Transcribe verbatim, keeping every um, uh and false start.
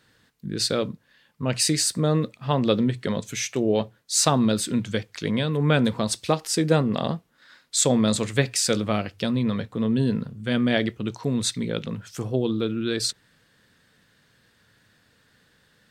Det vill säga, marxismen handlade mycket om att förstå samhällsutvecklingen och människans plats i denna som en sorts växelverkan inom ekonomin. Vem äger produktionsmedlen? Hur förhåller du dig?